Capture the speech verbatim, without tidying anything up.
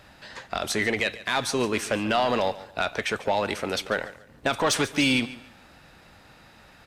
Um, so you're going to get absolutely phenomenal uh, picture quality from this printer. Now, of course, with the